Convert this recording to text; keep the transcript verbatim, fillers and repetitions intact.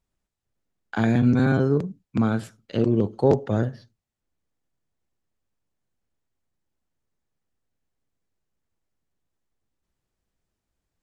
Ha ganado más Eurocopas.